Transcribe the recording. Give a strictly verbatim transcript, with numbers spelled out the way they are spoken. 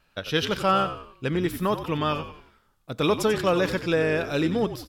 שיש לך למי לפנות, כלומר, אתה לא צריך ללכת לאלימות